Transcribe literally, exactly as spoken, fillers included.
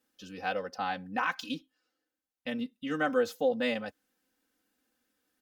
as we had over time, Naki. And you remember his full name.